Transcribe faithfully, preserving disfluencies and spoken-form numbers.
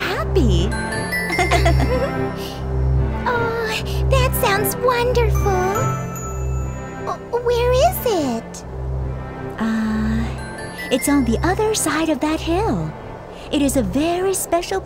happy. Oh, that sounds wonderful. Where is it? Uh, it's on the other side of that hill. It is a very special